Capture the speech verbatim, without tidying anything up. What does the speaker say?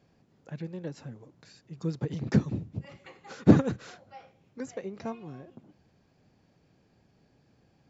I don't think that's how it works. It goes by income. Goes by income what?